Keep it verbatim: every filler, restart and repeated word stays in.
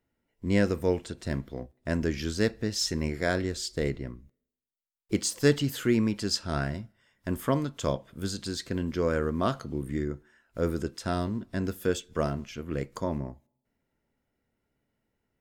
near the Volta Temple and the Giuseppe Sinigalia Stadium. It's thirty-three meters high, and from the top visitors can enjoy a remarkable view over the town and the first branch of Lake Como.